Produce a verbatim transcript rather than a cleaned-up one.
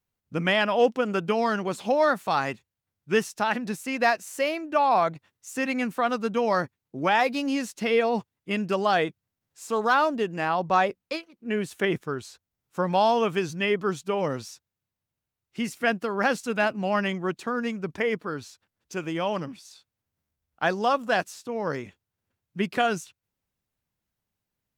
The man opened the door and was horrified, this time to see that same dog sitting in front of the door, wagging his tail in delight, surrounded now by eight newspapers from all of his neighbors' doors. He spent the rest of that morning returning the papers to the owners. I love that story because